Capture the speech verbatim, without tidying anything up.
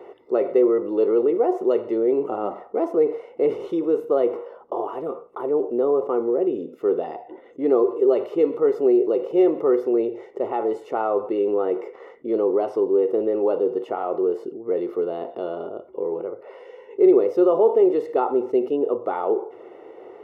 Like, they were literally wrestling, like, doing uh, wrestling. And he was like, oh, I don't I don't know if I'm ready for that. You know, like, him personally, like, him personally, to have his child being, like, you know, wrestled with, and then whether the child was ready for that uh, or whatever. Anyway, so the whole thing just got me thinking about